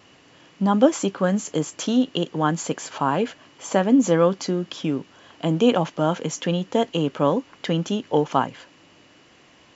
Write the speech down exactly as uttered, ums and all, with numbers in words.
Number Sequence is T eight one six five seven zero two Q and date of birth is twenty third April twenty O five